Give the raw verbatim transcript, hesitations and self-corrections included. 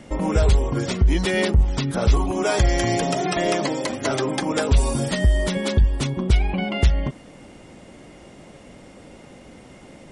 Bula wobe, ine, kadubula e, ine, kadubula wobe.